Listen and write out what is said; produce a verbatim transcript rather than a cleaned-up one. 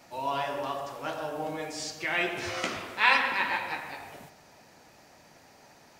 Oh, I love to let a woman skate.